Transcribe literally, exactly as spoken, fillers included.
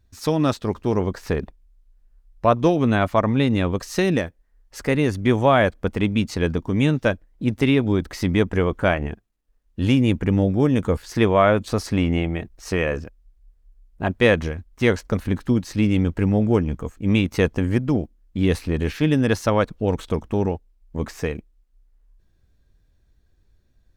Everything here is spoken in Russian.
Организационная структура в Excel. Подобное оформление в Excel скорее сбивает потребителя документа и требует к себе привыкания. Линии прямоугольников сливаются с линиями связи. Опять же, текст конфликтует с линиями прямоугольников. Имейте это в виду, если решили нарисовать орг-структуру в Excel.